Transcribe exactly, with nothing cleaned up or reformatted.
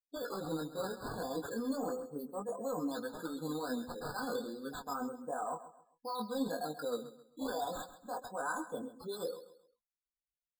It was an adult prank annoying people that will never see him when society, responded Belle, while Brenda echoed, yes, that's what I think too.